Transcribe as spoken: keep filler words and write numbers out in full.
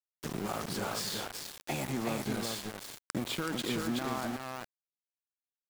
loves us. And he loved us. And church is not